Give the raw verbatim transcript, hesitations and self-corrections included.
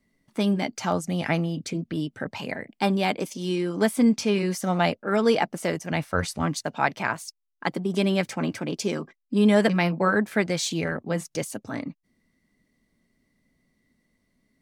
thing that tells me I need to be prepared. And yet, if you listen to some of my early episodes when I first launched the podcast at the beginning of twenty twenty-two, you know that my word for this year was discipline.